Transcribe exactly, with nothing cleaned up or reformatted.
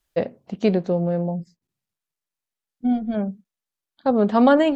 できると思います。うんうん。多分玉ね